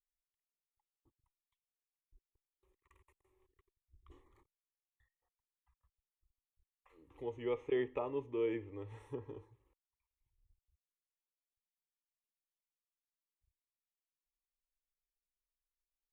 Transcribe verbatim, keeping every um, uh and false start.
Conseguiu acertar nos dois, né?